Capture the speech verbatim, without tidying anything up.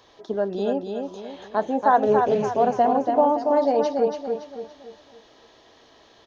aquilo ali. Assim, sabe, eles foram até muito bons com a gente, porque